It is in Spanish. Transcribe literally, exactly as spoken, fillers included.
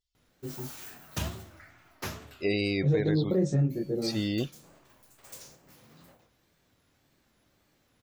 Esa. Eh, O sea, pues tengo resulta, presente, pero sí,